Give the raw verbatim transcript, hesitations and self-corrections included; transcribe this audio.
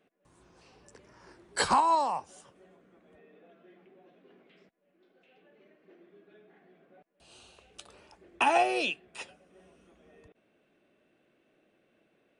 Cough. Ache.